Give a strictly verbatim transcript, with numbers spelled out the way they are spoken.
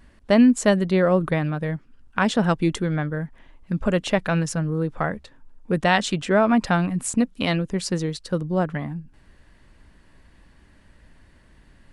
Then said the dear old grandmother, I shall help you to remember, and put a check on this unruly part. With that she drew out my tongue and snipped the end with her scissors till the blood ran.